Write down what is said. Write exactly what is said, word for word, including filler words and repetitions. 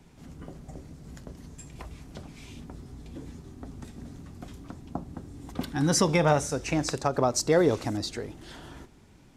And this will give us a chance to talk about stereochemistry.